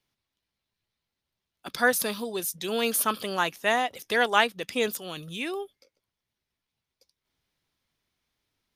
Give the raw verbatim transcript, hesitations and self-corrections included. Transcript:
A person who is doing something like that, if their life depends on you